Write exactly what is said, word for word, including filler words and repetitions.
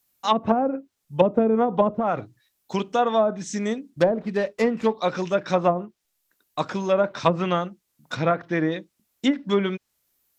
atar, batarına batar. Kurtlar Vadisi'nin belki de en çok akılda kazan, akıllara kazınan karakteri ilk bölüm